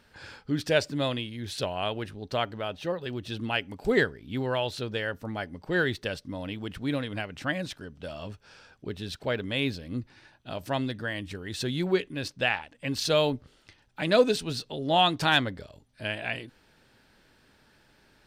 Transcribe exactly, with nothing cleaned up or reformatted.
whose testimony you saw, which we'll talk about shortly, which is Mike McQueary. You were also there for Mike McQueary's testimony, which we don't even have a transcript of, which is quite amazing, uh, from the grand jury. So you witnessed that. And so I know this was a long time ago. I, I